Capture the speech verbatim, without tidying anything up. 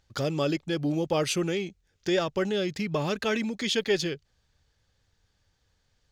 મકાન માલિકને બૂમો પાડશો નહીં. તે આપણને અહીંથી બહાર કાઢી મૂકી શકે છે.